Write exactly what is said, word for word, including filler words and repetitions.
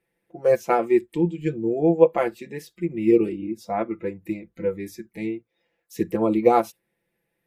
começar a ver tudo de novo a partir desse primeiro aí, sabe? Para enten- para ver se tem, se tem uma ligação.